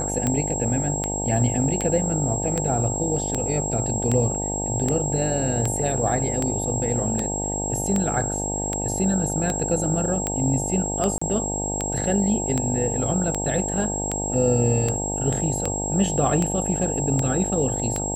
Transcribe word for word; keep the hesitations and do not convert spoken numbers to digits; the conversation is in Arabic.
عكس أمريكا تماما. يعني أمريكا دايما معتمدة على القوة الشرائية بتاعت الدولار، الدولار ده سعره عالي قوي قصاد باقي العملات. الصين العكس، الصين أنا سمعت كذا مرة إن الصين قاصدة تخلي العملة بتاعتها رخيصة مش ضعيفة، في فرق بين ضعيفة ورخيصة.